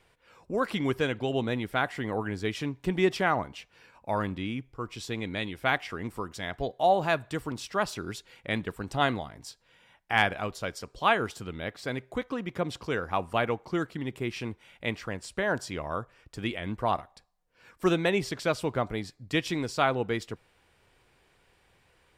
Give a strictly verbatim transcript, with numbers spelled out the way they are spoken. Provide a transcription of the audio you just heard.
Working within a global manufacturing organization can be a challenge. R and D, purchasing, and manufacturing, for example, all have different stressors and different timelines. Add outside suppliers to the mix, and it quickly becomes clear how vital clear communication and transparency are to the end product. For the many successful companies, ditching the silo-based